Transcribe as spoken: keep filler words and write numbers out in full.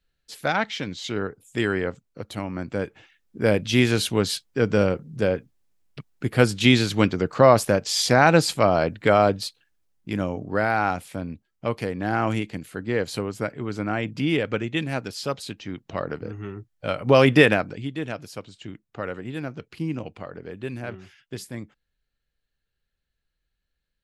faction theory of atonement, that that Jesus was uh, the that because Jesus went to the cross, that satisfied God's, you know, wrath, and okay, now he can forgive. So it was that it was an idea, but he didn't have the substitute part of it. Mm-hmm. Uh, well, he did have the, he did have the substitute part of it. He didn't have the penal part of it. He didn't have mm. this thing.